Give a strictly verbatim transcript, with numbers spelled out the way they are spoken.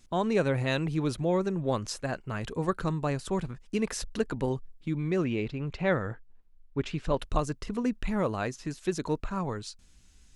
On the other hand, he was more than once that night overcome by a sort of inexplicable, humiliating terror, which he felt positively paralyzed his physical powers.